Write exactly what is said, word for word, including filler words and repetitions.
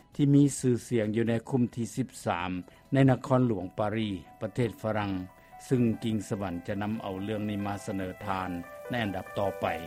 ที่มีชื่อเสียงอยู่ในคุมที่สิบสามในนครหลวงปารีสประเทศฝรั่งซึ่งกิ่งสวรรค์จะนําเอาเรื่องนี้มาเสนอทานในอันดับต่อไป